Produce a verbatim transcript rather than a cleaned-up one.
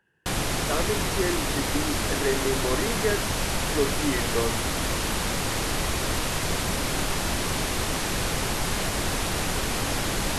Tamen kiel vi rememorigas Klotildo?